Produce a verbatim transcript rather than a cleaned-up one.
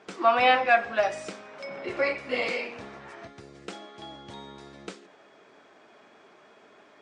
Mama Yan, God bless. Happy birthday.